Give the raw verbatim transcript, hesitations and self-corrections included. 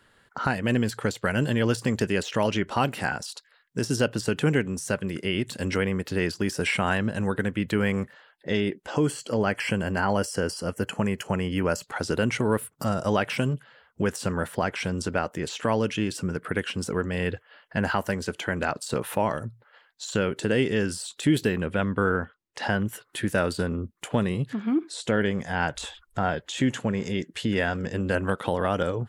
Hi, my name is Chris Brennan, and you're listening to the Astrology Podcast. This is episode two hundred seventy-eight, and joining me today is Lisa Scheim, and we're going to be doing a post-election analysis of the twenty twenty U S presidential ref- uh, election with some reflections about the astrology, some of the predictions that were made, and how things have turned out so far. So today is Tuesday, November tenth, twenty twenty, mm-hmm. starting at uh, two twenty-eight p.m. in Denver, Colorado.